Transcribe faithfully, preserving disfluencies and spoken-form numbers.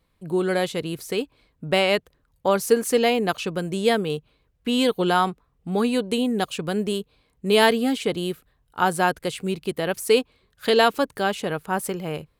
گولڑہ شریف سے بیعت اور سلسلہ نقشبندیہ میں پیر غلام محی الدین نقشبندی نیاریاں شریف آزاد کشمیر کی طرف سے خلافت کا شرف حاصل ہے ۔